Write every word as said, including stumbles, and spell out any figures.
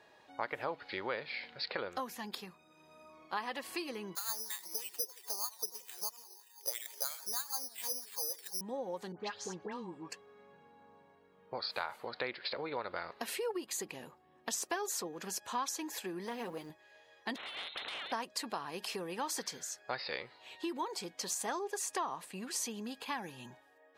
I can help if you wish. Let's kill him. Oh, thank you. I had a feeling I'm not going to start with the trouble. Now I'm paying for it more than just gold. What staff? What's Daedric staff? What are you on about? A few weeks ago, a spell sword was passing through Leowyn, and liked to buy curiosities. I see. He wanted to sell the staff you see me carrying.